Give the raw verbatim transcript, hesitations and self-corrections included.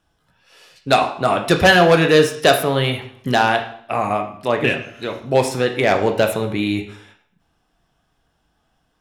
No, no. Depending on what it is, definitely not. Uh, like yeah. you know, most of it, yeah, will definitely be